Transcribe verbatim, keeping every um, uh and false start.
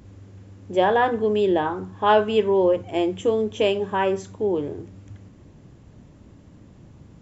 Jalan Gumilang Harvey Road and Chung Cheng High School